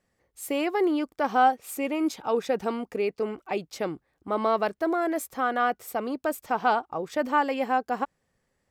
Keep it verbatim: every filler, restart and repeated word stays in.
सेवनियुक्तः syringe औषधं क्रेतुम् ऐच्छम्, मम वर्तमानस्थानात् समीपस्थः औषधालयः कः?